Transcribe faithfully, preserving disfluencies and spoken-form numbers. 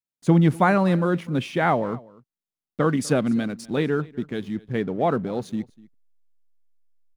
So when you finally emerge from the shower, thirty-seven minutes later, because you pay the water bill, so you